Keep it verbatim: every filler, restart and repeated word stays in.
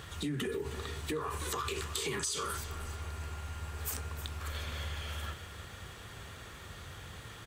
You do. You're a fucking cancer.